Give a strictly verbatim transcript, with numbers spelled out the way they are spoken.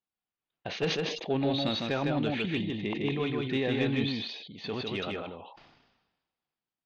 Aceste prononce un serment de fidélité et loyauté à Vénus, qui se retire alors.